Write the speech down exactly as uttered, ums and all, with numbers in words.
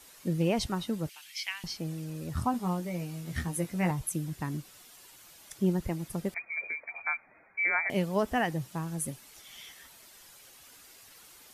ויש משהו בפרשה שיכול מאוד לחזק ולהעצים אותנו. אם אתם מוצאות את ערות על הדבר הזה.